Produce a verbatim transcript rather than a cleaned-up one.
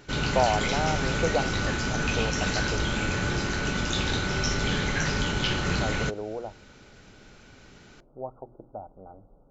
ก่อนหน้านี้ก็ยังเป็นคอนโทรลปกติใครจะไปรู้ล่ะว่าเขาคิดแบบนั้น